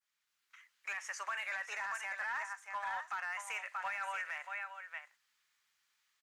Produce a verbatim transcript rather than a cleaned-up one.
Se supone que la tiras hacia atrás, hacia atrás como para decir, como para voy, decir a volver. voy a volver.